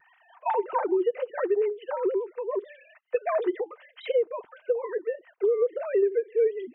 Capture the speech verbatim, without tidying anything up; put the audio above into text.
Aylar boyunca tekrar bir mendil aldım falan. Ben de çok şey baktı vardı. Bunu nasıl aileme söyleyeyim.